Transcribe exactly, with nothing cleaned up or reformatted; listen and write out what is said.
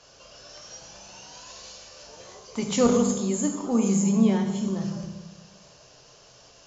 ты че русский язык ой извини афина